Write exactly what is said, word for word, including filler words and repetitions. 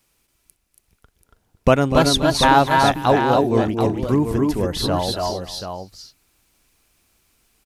But unless, but unless we have that outlet where we can prove it to ourselves, ourselves